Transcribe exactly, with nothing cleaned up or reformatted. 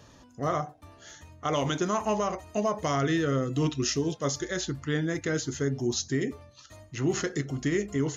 Voilà. Alors maintenant, on va, on va parler euh, d'autre chose parce qu'elle se plaignait qu'elle se fait ghoster. Je vous fais écouter et au